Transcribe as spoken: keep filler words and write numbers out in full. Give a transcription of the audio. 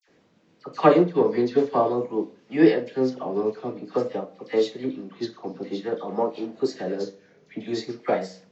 According to a venture farmer group, new entrants are welcome because they are potentially increase competition among input sellers, reducing price.